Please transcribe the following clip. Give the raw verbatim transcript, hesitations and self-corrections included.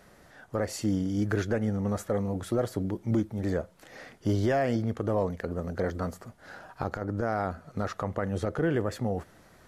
в России и гражданином иностранного государства быть нельзя. И я и не подавал никогда на гражданство. А когда нашу компанию закрыли восьмого